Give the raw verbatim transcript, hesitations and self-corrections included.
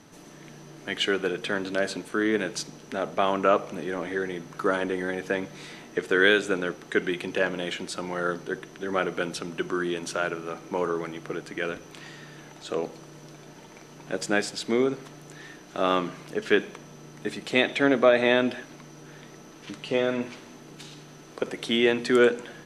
Make sure that it turns nice and free and it's not bound up and that you don't hear any grinding or anything. If there is, then there could be contamination somewhere. There, there might have been some debris inside of the motor when you put it together. So that's nice and smooth. Um, if it, if you can't turn it by hand, you can put the key into it